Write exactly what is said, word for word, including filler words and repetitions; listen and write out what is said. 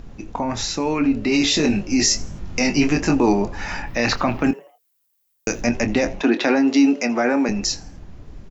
consolidation is inevitable as companies and adapt to the challenging environments.